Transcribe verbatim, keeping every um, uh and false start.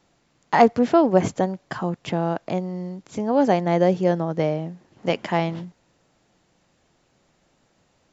I prefer western culture and Singapore is like neither here nor there that kind